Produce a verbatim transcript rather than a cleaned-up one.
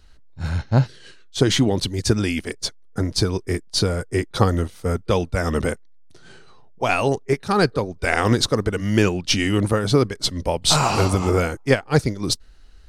Uh-huh. So she wanted me to leave it until it uh, it kind of uh, dulled down a bit. Well, it kind of dulled down. It's got a bit of mildew and various other bits and bobs. Oh. Yeah, I think it looks